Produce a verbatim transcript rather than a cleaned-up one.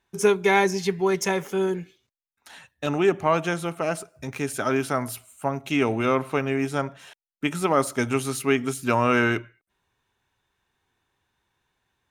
What's up, guys? It's your boy Typhoon. And we apologize so fast in case the audio sounds funky or weird for any reason. Because of our schedules this week, this is the only way